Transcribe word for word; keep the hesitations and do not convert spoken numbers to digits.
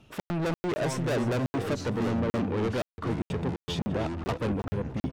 Phone ꯂꯝꯕꯤ ꯑꯁꯤꯗ ꯂꯝꯕꯤ ꯐꯠꯇꯕꯅ ꯃꯔꯝ ꯑꯣꯏꯔꯒ ꯑꯩꯈꯣꯏꯒꯤ ꯆꯠꯊꯣꯛ ꯆꯠꯁꯤꯟꯗ ꯑꯄꯟꯕ ꯈꯔ ꯄꯤ꯫